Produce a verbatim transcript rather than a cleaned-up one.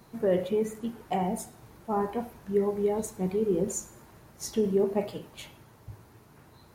purchased it as part of BioWare's Materials Studio package.